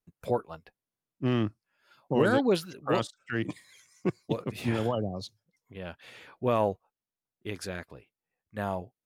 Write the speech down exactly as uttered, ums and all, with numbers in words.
Portland. Mm. Where was, was the, across the street? What, yeah, the White House. Yeah. Well, exactly. Now,